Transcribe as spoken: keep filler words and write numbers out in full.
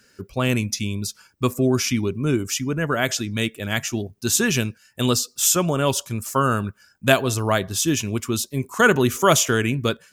planning teams before she would move. She would never actually make an actual decision unless someone else confirmed that was the right decision, which was incredibly frustrating, but